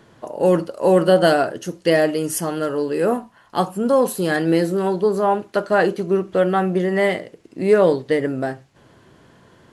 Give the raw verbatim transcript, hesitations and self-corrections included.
Orada, orada da çok değerli insanlar oluyor. Aklında olsun yani mezun olduğu zaman mutlaka İTÜ gruplarından birine üye ol derim ben.